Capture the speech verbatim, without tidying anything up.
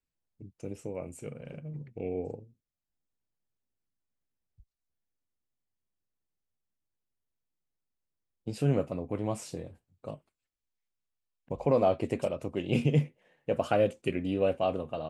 本当にそうなんですよね。もう、印象にもやっぱ残りますしね。なんか、まあ、コロナ明けてから特にやっぱ流行ってる理由はやっぱあるのか